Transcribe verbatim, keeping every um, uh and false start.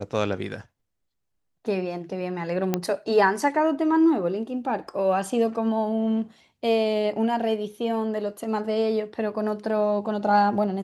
para toda la vida. Qué bien, qué bien, me alegro mucho. ¿Y han sacado temas nuevos, Linkin Park? ¿O ha sido como un, eh, una reedición de los temas de ellos, pero con otro, con otra, bueno, en